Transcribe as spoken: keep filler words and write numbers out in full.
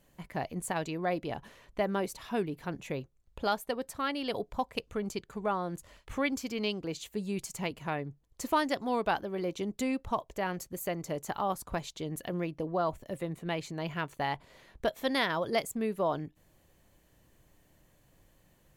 Mecca in Saudi Arabia, their most holy country. Plus, there were tiny little pocket-printed Qurans printed in English for you to take home. To find out more about the religion, do pop down to the centre to ask questions and read the wealth of information they have there. But for now, let's move on.